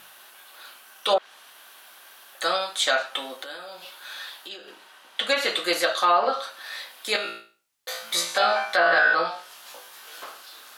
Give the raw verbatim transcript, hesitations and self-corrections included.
тоңдың, чартудың. Түгесе түгесе қалық. Кем біздің тараның